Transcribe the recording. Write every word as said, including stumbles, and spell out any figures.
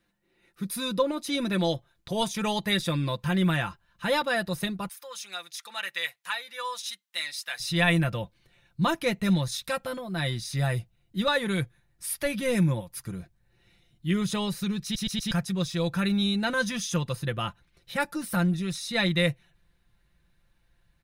普通どのチームでも投手ローテーションの谷間や早々と先発投手が打ち込まれて大量失点した試合など、負けても仕方のない試合、いわゆる捨てゲームを作る。優勝するチーム勝ち星を仮にななじゅっしょうとすればひゃくさんじゅうしあいで